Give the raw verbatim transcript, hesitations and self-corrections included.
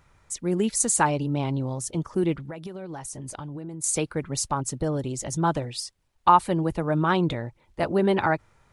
Relief Society manuals included regular lessons on women's sacred responsibilities as mothers, often with a reminder that women are